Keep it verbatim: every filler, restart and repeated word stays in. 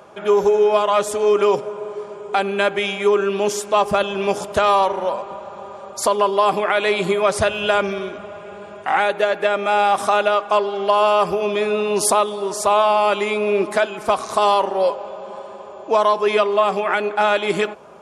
عبده ورسوله النبي المصطفى المختار صلى الله عليه وسلم عدد ما خلق الله من صلصال كالفخار، ورضي الله عن آله